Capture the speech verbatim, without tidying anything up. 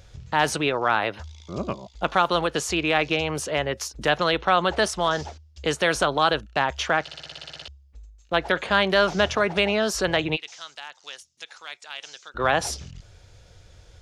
as we arrive. Oh. A problem with the C D I games, and it's definitely a problem with this one, is there's a lot of backtrack. Like, they're kind of Metroidvanias, and that you need to come back with the correct item to progress.